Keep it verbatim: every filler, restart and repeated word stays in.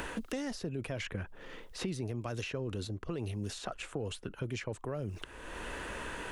"There," said Lukashka, seizing him by the shoulders and pulling him with such force that Ergushov groaned.